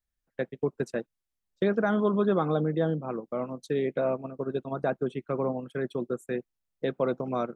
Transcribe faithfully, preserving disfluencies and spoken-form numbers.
এটাকে করতে চায়, সেক্ষেত্রে আমি বলবো যে বাংলা মিডিয়ামই ভালো। কারণ হচ্ছে এটা মনে করো যে তোমার জাতীয় শিক্ষাক্রম অনুসারে চলতেছে। এরপরে তোমার